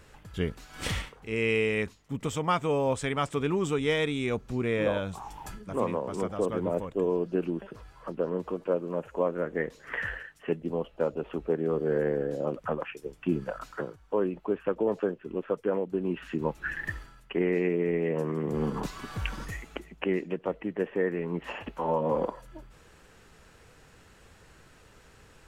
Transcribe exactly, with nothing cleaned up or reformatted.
Sì. E tutto sommato sei rimasto deluso ieri oppure no, la no, no, non sono rimasto deluso. Abbiamo incontrato una squadra che si è dimostrata superiore alla Fiorentina. Poi in questa conference lo sappiamo benissimo che, che le partite serie iniziano